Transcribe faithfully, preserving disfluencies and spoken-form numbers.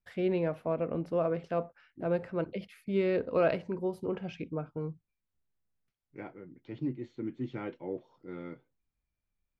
Training erfordert und so, aber ich glaube, damit kann man echt viel oder echt einen großen Unterschied machen. Ja, äh, Technik ist mit Sicherheit auch äh,